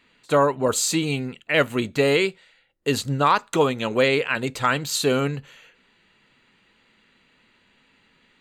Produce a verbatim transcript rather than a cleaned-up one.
we're seeing every day is not going away anytime soon.